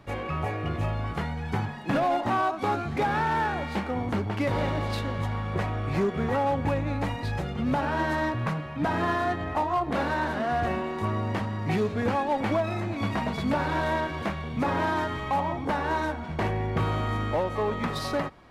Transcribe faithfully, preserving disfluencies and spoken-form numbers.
No other guy's gonna get you. You'll be always mine, mine, all mine. You'll be always mine, mine, all mine. Although you say